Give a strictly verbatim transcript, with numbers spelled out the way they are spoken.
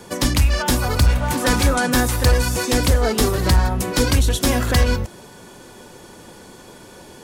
Забила настрой, я делаю нам, ты пишешь мне хей.